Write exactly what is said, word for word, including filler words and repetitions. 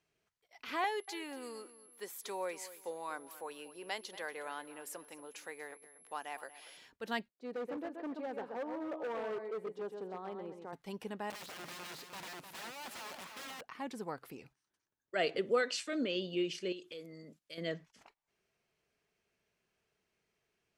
How do the stories form for you? You mentioned earlier on, you know, something will trigger whatever. But like, do they sometimes come to you as a whole, or is it just a line and you start thinking about it? How does it work for you? Right, it works for me usually in in a